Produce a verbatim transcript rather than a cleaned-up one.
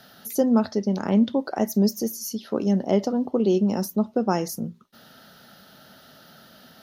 Kristin machte den Eindruck, als müsste sie sich vor ihren älteren Kollegen erst noch beweisen.